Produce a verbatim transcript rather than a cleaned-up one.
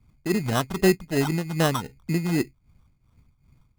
ഒരു water pipe പോകുന്നതിനാണ് നിങ്ങൾ